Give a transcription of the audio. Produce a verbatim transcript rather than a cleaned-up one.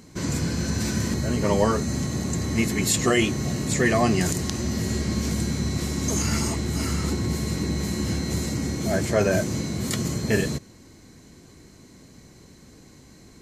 That ain't gonna work. It needs to be straight, straight on you. All right, try that. Hit it.